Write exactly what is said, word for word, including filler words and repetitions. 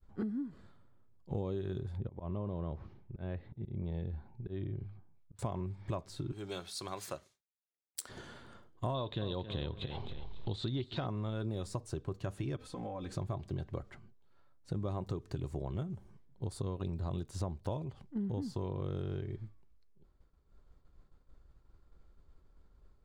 Mm. Och jag bara, no, no, no. Nej, inget, det är ju fan plats. Hur mycket som helst där. Ja, okej, okej, okej. Och så gick han ner och satt sig på ett café som var liksom femtio meter bort. Sen började han ta upp telefonen. Och så ringde han lite samtal. Mm. Och så...